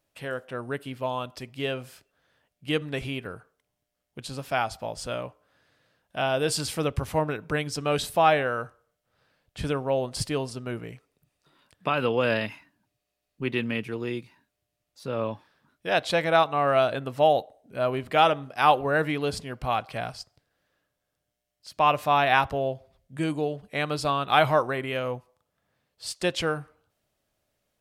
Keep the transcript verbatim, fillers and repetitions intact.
character, Ricky Vaughn, to give give him the heater, which is a fastball. So uh, this is for the performer that brings the most fire to their role and steals the movie. By the way, we did Major League, so yeah, check it out in our uh, in the vault. Uh, we've got them out wherever you listen to your podcast: Spotify, Apple, Google, Amazon, iHeartRadio, Stitcher.